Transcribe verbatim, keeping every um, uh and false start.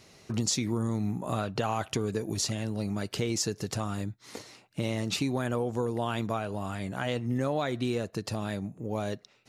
emergency room uh, doctor that was handling my case at the time. And she went over line by line. I had no idea at the time what